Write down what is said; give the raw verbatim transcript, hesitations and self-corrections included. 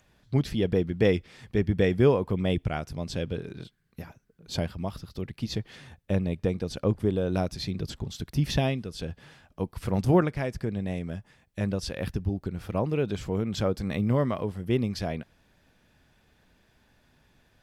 Moet via B B B. B B B wil ook wel meepraten, want ze hebben, ja, zijn gemachtigd door de kiezer. En ik denk dat ze ook willen laten zien dat ze constructief zijn, dat ze ook verantwoordelijkheid kunnen nemen en dat ze echt de boel kunnen veranderen. Dus voor hun zou het een enorme overwinning zijn.